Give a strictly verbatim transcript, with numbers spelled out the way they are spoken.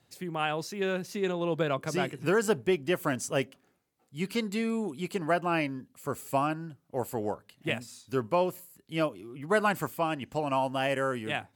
few miles. See you, see you in a little bit. I'll come see, back. There is a big difference. Like you can do, you can redline for fun or for work. Yes. And they're both, you know, you redline for fun, you pull an all-nighter, you're yeah.